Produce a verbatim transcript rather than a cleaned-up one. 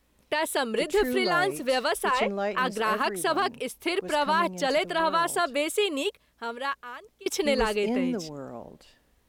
टा समृद्ध फ्रीलांस व्यवसाय आ ग्राहक सभक स्थिर प्रवाह चलैत रहबासँ बेसी नीक हमरा आन किछु नहि लागैत अछि।